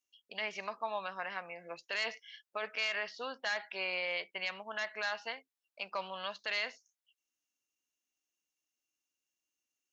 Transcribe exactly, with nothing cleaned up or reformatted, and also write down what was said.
y nos hicimos como mejores amigos los tres, porque resulta que teníamos una clase en común los tres